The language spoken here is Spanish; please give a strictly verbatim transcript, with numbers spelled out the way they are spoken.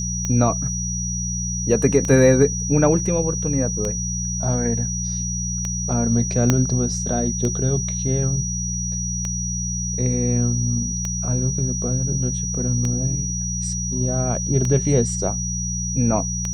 No, ya te, que- te de- una última oportunidad te doy. A ver, a ver, me queda el último strike. Yo creo que em, algo que se puede hacer de noche, pero no de día, sería ir de fiesta. No.